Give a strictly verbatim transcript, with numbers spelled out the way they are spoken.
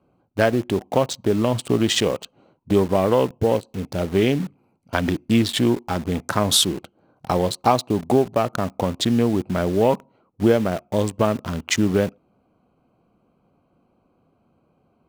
That is, to cut the long story short, the overall board intervened and the issue had been cancelled. I was asked to go back and continue with my work where my husband and children